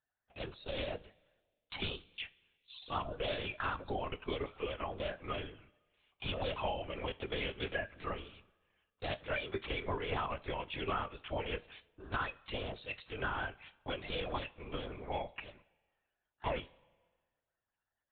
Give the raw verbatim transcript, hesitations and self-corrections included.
and said, Teach, someday I'm going to put a foot on that moon. He went home and went to bed with that dream. That dream became a reality on July the twentieth, nineteen sixty-nine, when he went moonwalking. Hey,